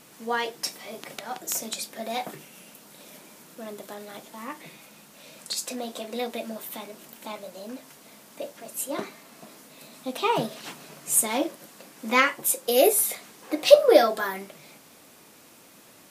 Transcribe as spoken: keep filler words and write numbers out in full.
white polka dots, so just put it around the bun like that, just to make it a little bit more fem feminine, a bit prettier. Okay, so that is the pinwheel bun.